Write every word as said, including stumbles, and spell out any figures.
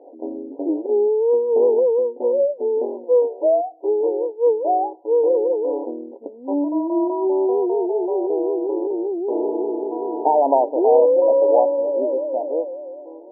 Hi, I'm Arthur Harrison at the Washington Music Center.